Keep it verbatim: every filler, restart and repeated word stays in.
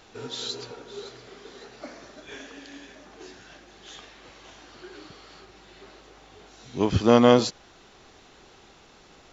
Test. گفتن از